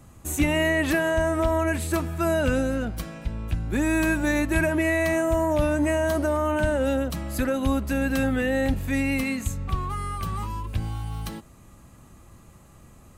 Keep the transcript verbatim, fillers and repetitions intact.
Siège avant le chauffeur, buvez de la bière en regardant l'heure sur la route de Memphis.